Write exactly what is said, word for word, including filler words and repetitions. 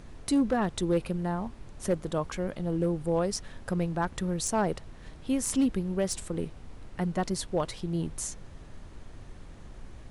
"Too bad to wake him now," said the doctor in a low voice, coming back to her side. "He is sleeping restfully, and that is what he needs."